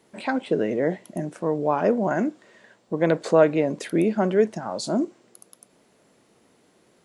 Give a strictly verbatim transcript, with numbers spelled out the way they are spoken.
calculator, and for Y one we're going to plug in three hundred thousand